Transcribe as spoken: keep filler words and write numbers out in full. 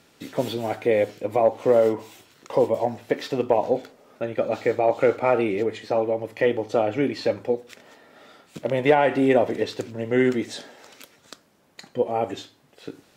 it comes in like a, a Velcro cover on fixed to the bottle. Then you've got like a Velcro pad here which is held on with cable ties. Really simple. I mean, the idea of it is to remove it, but I've just